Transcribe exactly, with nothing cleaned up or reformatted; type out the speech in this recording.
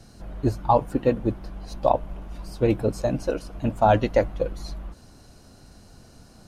is outfitted with stopped vehicle sensors and fire detectors.